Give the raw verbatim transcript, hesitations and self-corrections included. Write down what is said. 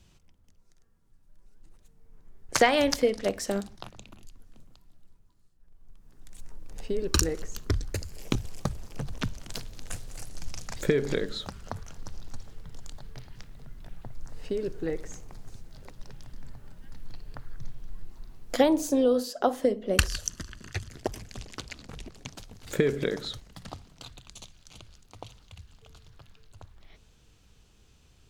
Sei ein Vielplexer. Vielplex. Vielplex. Vielplex. Grenzenlos auf Vielplex. Vielplex.